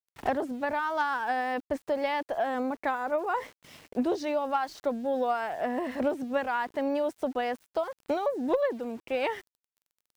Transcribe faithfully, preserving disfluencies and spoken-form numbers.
розбирала е, пістолет е, Макарова. Дуже його важко було е, розбирати мені особисто. Ну, були думки.